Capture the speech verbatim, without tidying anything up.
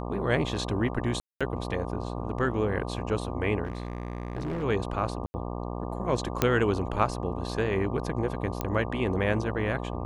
We were anxious to reproduce the circumstances of the burglary at Sir Joseph Maynard's as nearly as possible. For Quarles declared it was impossible to say what significance there might be in the man's every action.